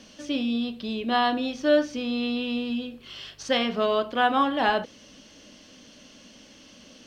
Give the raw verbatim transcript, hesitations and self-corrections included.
Si, qui m'a mis ceci, c'est votre amant là.